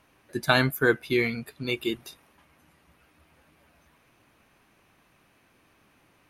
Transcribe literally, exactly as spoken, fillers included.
The time for appearing naked.